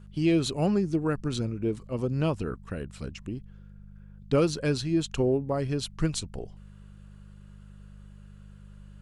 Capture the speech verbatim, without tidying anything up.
"He is only the representative of another," cried Fledgeby. "Does as he is told by his principal."